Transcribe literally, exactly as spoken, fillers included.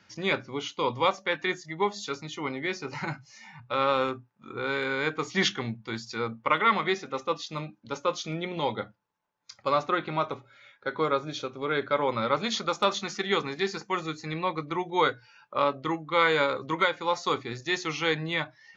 Нет, вы что, двадцать пять тридцать гигов сейчас ничего не весит. Это слишком, то есть программа весит достаточно, достаточно немного. По настройке матов какое различие от ви эр эй и Corona? Различие достаточно серьезное. Здесь используется немного другой, другая, другая философия. Здесь уже не